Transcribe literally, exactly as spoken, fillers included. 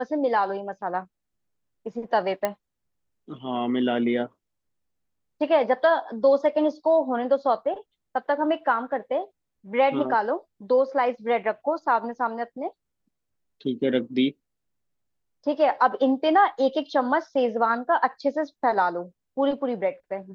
बस मिला लो ये मसाला किसी तवे पे। हाँ मिला लिया। ठीक है, जब तक दो सेकंड इसको होने दो सौते, तब तक हम एक काम करते हैं, ब्रेड हाँ निकालो, दो स्लाइस ब्रेड रखो सामने सामने अपने। ठीक है रख दी। ठीक है, अब इन पे ना एक एक चम्मच सेजवान का अच्छे से फैला लो पूरी पूरी ब्रेड पे।